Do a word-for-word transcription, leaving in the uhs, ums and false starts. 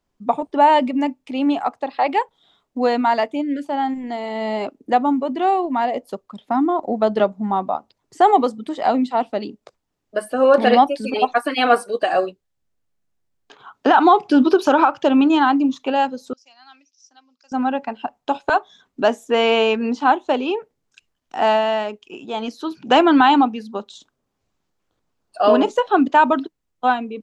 بحط بقى جبنة كريمي اكتر حاجة، ومعلقتين مثلا آه، لبن بودرة ومعلقة سكر، فاهمة؟ وبضربهم مع بعض، بس انا ما بظبطوش قوي، مش عارفة ليه. بس هو يعني ماما طريقتك يعني بتظبطها. حاسه ان هي مظبوطه قوي. لا ماما بتظبطه بصراحة اكتر مني، انا عندي مشكلة في الصوص، يعني انا عملت السينابون كذا مرة كان ح- تحفة، بس آه، مش عارفة ليه. آه يعني الصوص دايما معايا ما بيظبطش. اه. ونفسي افهم بتاع برضو المطاعم